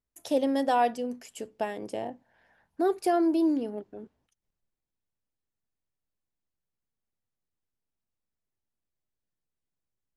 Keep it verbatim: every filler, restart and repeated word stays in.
Kelime dağarcığım küçük bence. Ne yapacağımı bilmiyorum.